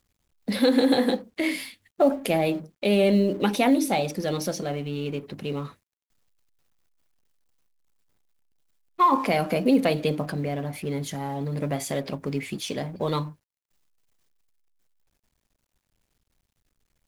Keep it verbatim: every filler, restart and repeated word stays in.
Ok, ehm, ma che anno sei? Scusa, non so se l'avevi detto prima. Ah, ok, ok, quindi fai in tempo a cambiare alla fine, cioè non dovrebbe essere troppo difficile, o no?